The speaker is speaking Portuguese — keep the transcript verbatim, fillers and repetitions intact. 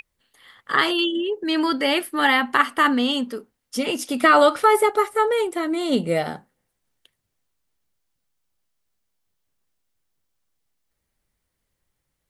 Aí me mudei, fui morar em apartamento. Gente, que calor que faz em apartamento, amiga.